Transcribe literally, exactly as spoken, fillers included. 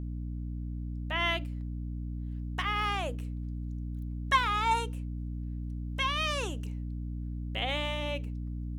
Bag! Bag! Bag! Bag! Bag!